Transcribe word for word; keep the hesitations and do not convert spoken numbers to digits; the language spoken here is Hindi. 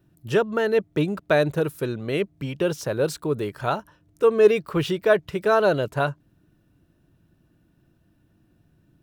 जब मैंने पिंक पैंथर फ़िल्म में पीटर सेलर्स को देखा तो मेरी खुशी का ठिकाना न था।